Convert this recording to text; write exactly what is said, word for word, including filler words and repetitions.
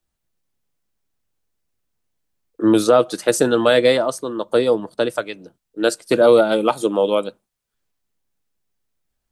بالظبط، تحس ان المية جاية اصلا نقية ومختلفة جدا. الناس كتير قوي يلاحظوا الموضوع ده.